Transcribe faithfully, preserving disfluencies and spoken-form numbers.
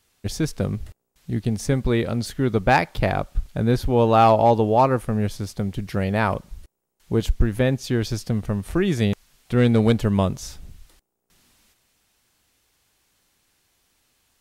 your system, you can simply unscrew the back cap, and this will allow all the water from your system to drain out, which prevents your system from freezing during the winter months.